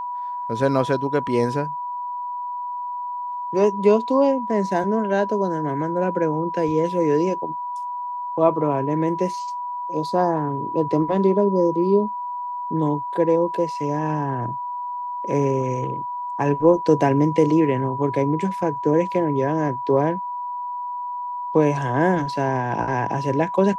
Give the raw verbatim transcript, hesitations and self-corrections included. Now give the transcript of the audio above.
Entonces no sé tú qué piensas. Yo, yo estuve pensando un rato cuando me mandó la pregunta y eso, yo dije, como, "Joda, probablemente, es- o sea, el tema del libre albedrío no creo que sea eh, algo totalmente libre, ¿no? Porque hay muchos factores que nos llevan a actuar, pues, ah, o sea, a a hacer las cosas